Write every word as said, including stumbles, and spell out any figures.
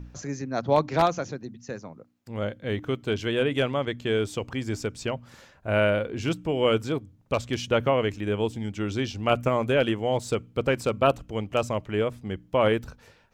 séries éliminatoires grâce à ce début de saison-là. Oui, écoute, je vais y aller également avec euh, surprise-déception. Euh, juste pour euh, dire, parce que je suis d'accord avec les Devils du New Jersey, je m'attendais à les voir se, peut-être se battre pour une place en play-off, mais pas être